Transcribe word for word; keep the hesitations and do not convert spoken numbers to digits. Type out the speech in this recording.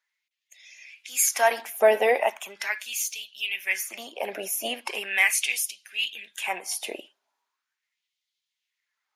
He studied further at Kentucky State University and received a master's degree in chemistry.